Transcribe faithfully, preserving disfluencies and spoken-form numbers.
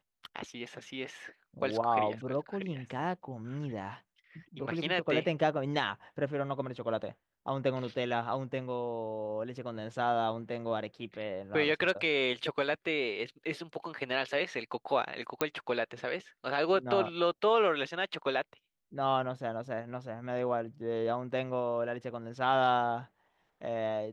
Así es, así es. ¿Cuál Wow, escogerías? ¿Cuál brócoli en escogerías? cada comida. Brócoli con chocolate Imagínate. en cada comida. Nah, prefiero no comer chocolate. Aún tengo Nutella, aún tengo leche condensada, aún tengo arequipe. No, Pero lo yo creo siento. que el chocolate es, es un poco en general, ¿sabes? El cocoa, el coco del chocolate, ¿sabes? O sea, algo, todo No, lo, todo lo relaciona a chocolate. no, no sé, no sé, no sé, me da igual. Eh, aún tengo la leche condensada. eh,